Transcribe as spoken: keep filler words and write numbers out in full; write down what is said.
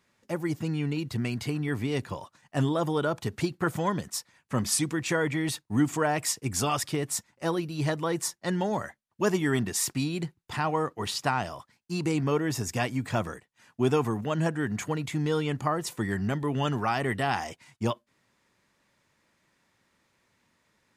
Everything you need to maintain your vehicle and level it up to peak performance, from superchargers, roof racks, exhaust kits, L E D headlights, and more. Whether you're into speed, power, or style, eBay Motors has got you covered. With over one hundred twenty-two million parts for your number one ride or die, you'll